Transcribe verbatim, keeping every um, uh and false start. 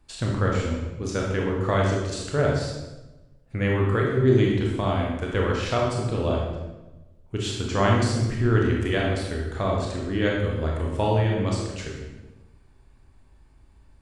His impression was that they were cries of distress, and they were greatly relieved to find that there were shouts of delight, which the dryness and purity of the atmosphere caused to re-echo like a volley of musketry.